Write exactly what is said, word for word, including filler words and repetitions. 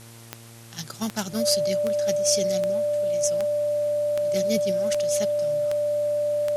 Un grand pardon se déroule traditionnellement tous les ans, le dernier dimanche de septembre.